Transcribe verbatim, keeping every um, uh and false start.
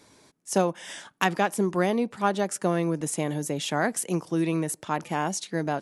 So I've got some brand new projects going with the San Jose Sharks, including this podcast you're about